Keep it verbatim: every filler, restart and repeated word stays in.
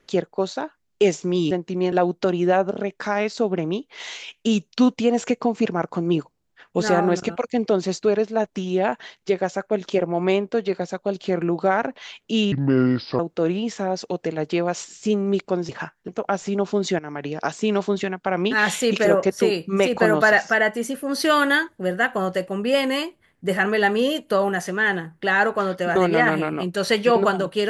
cualquier cosa es mi sentimiento, la autoridad recae sobre mí y tú tienes que confirmar conmigo. O sea, no No, es que no. porque entonces tú eres la tía, llegas a cualquier momento, llegas a cualquier lugar y me desautorizas o te la llevas sin mi conseja. Así no funciona, María, así no funciona para mí Ah, sí, y creo pero que tú sí, me sí, pero para, conoces. para ti sí funciona, ¿verdad? Cuando te conviene, dejármela a mí toda una semana. Claro, cuando te vas de No, no, no, no, viaje. no. Entonces yo cuando No. quiero